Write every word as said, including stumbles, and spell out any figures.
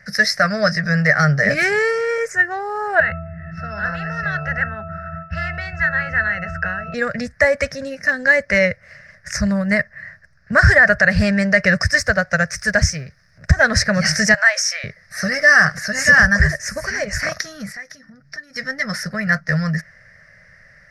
靴下も自分で編んだやつ。えー、すごい。そうなんですよ。編み物ってでも平面じゃないじゃないですか。色立体的に考えて、そのね、マフラーだったら平面だけど靴下だったら筒だし、ただのしかも筒じゃないし、それがそれがなんかすごくないですか？最近最近本当に自分でもすごいなって思うんです。